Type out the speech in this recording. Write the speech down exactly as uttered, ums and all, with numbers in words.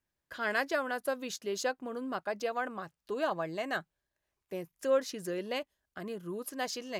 खाणा जेवणाचो विश्लेशक म्हणून म्हाका जेवण मात्तूय आवडलें ना. तें चड शिजयल्लें आनी रूच नाशिल्लें.